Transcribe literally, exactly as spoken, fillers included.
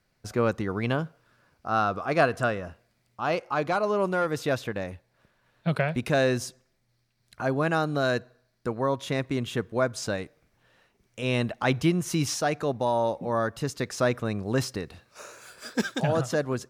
Glasgow at the arena. Uh, but I got to tell you, I, I got a little nervous yesterday. Okay. Because I went on the, the World Championship website and I didn't see cycle ball or artistic cycling listed. All it said was